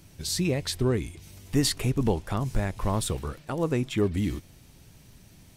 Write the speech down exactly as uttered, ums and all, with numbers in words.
The C X three. This capable compact crossover elevates your view